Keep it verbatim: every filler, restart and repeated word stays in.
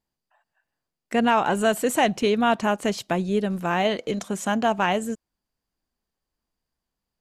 Genau, also es ist ein Thema tatsächlich bei jedem, weil interessanterweise